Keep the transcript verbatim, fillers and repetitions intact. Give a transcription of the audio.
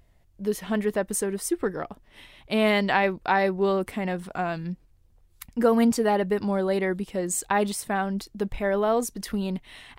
the hundredth episode of Supergirl. And I I will kind of um, go into that a bit more later, because I just found the parallels between